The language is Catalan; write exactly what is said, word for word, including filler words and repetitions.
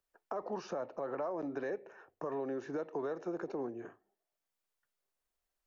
Ha cursat el grau en Dret per la Universitat Oberta de Catalunya.